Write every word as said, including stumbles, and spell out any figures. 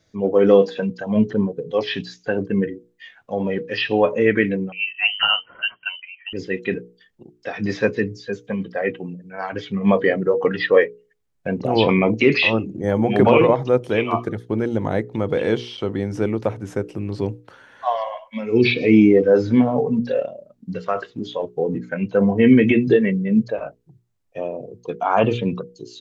الموبايلات، فانت ممكن ما تقدرش تستخدم ال... او ما يبقاش هو قابل انه حاجه زي كده. تحديثات السيستم بتاعتهم، لان انا عارف ان هم بيعملوها كل شويه. فانت عشان هو ما تجيبش اه يعني ممكن مرة موبايل واحدة تلاقي ان يبقى التليفون اللي معاك ما بقاش بينزل له تحديثات للنظام. آه، ملوش اي لازمه، وانت دفعت فلوس على الفاضي. فانت مهم جدا ان انت آه، تبقى عارف انت